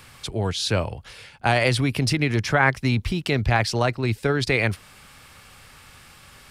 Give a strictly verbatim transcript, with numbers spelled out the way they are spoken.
or so. Uh, as we continue to track the peak impacts likely Thursday and